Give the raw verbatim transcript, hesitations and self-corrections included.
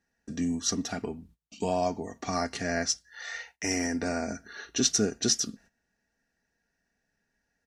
to do some type of blog or a podcast, and uh, just to just to